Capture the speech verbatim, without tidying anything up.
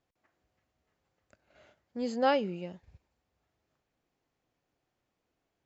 не знаю я